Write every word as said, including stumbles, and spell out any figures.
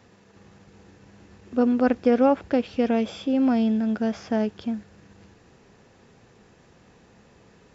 бомбардировка хиросима и нагасаки